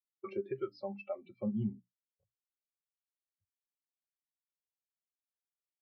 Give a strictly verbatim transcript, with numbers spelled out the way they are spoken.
Der Titelsong stammte von ihm.